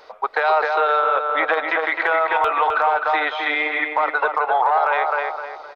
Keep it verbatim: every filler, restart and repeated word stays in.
Putea să identificăm locații și parte de promovare